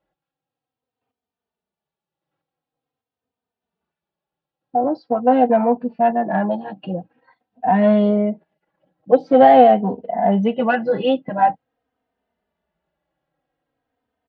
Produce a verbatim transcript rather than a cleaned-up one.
خلاص والله أنا ممكن فعلًا أعملها كده. آآ بُصّي بقى يعني عايزاكِ برضه إيه تبعت